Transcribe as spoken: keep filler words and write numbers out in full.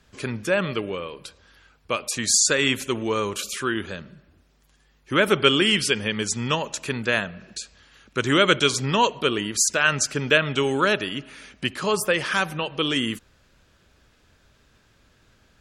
condemn the world, but to save the world through him. Whoever believes in him is not condemned, but whoever does not believe stands condemned already, because they have not believed